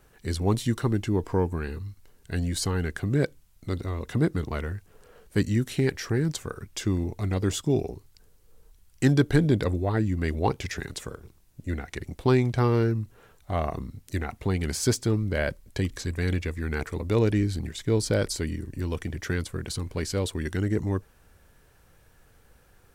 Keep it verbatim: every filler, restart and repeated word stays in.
is once you come into a program and you sign a commit a commitment letter, that you can't transfer to another school, independent of why you may want to transfer. You're not getting playing time. Um, you're not playing in a system that takes advantage of your natural abilities and your skill set. So you, you're looking to transfer to someplace else where you're going to get more.